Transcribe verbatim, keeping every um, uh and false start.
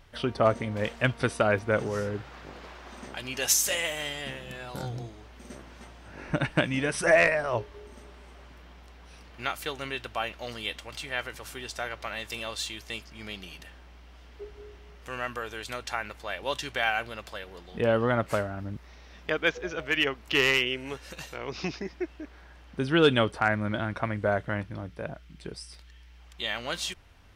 Actually talking, they emphasize that word. I need a sail. I need a sail. Do not feel limited to buying only it. Once you have it, feel free to stock up on anything else you think you may need. Remember, there's no time to play. Well, too bad. I'm going to play a little. Yeah, we're going to play around. And... Yeah, this is a video game. So. There's really no time limit on coming back or anything like that. Just. Yeah, and once you.